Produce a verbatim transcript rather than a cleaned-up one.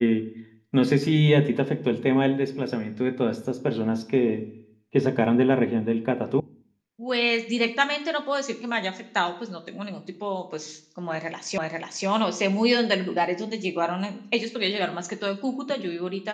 Eh, no sé si a ti te afectó el tema del desplazamiento de todas estas personas que, que sacaron de la región del Catatú. Pues directamente no puedo decir que me haya afectado, pues no tengo ningún tipo, pues como de relación, de relación, o sé muy bien de los lugares donde llegaron eh, ellos, porque ellos llegaron más que todo en Cúcuta. Yo vivo ahorita